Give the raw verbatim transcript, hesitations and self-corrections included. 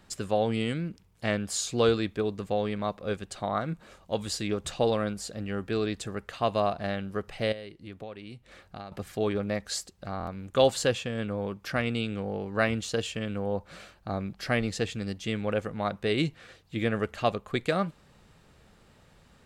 the volume and slowly build the volume up over time. Obviously, your tolerance and your ability to recover and repair your body uh, before your next um, golf session or training or range session or um, training session in the gym, whatever it might be, you're going to recover quicker.